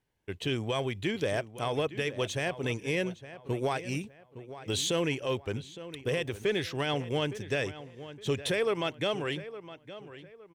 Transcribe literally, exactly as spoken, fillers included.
Two. While we do that, I'll update what's happening in Hawaii, the Sony Open. They had to finish round one today. So Taylor Montgomery